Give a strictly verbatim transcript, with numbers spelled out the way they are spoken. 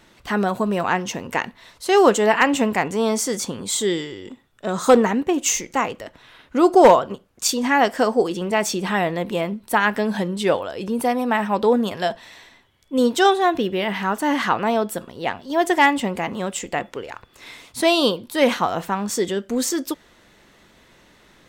他们会没有安全感。所以我觉得安全感这件事情是呃很难被取代的。如果你其他的客户已经在其他人那边扎根很久了，已经在那边买好多年了，你就算比别人还要再好，那又怎么样？因为这个安全感你又取代不了。所以最好的方式就是不是做